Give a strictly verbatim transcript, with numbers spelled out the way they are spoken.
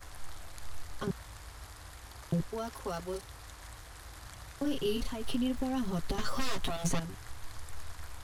খোৱা খুৱাব মই এই ঠাইখিনিৰ পৰা হতাশ হৈ আঁতৰি যাম।